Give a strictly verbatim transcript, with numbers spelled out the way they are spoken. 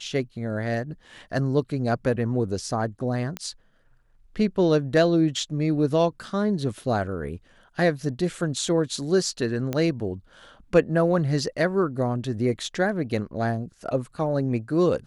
shaking her head and looking up at him with a side glance. "People have deluged me with all kinds of flattery. I have the different sorts listed and labeled, but no one has ever gone to the extravagant length of calling me good.